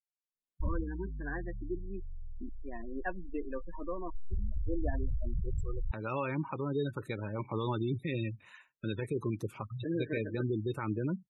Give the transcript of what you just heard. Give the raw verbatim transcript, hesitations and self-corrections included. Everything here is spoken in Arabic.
اه يا بص انا عايزك تجيب لي يعني قبل لو في حضانه قول لي عليها حاجه. اه ايام حضانه دي انا فاكرها، ايام حضانه دي انا فاكر كنت في حضانه كانت جنب البيت عندنا،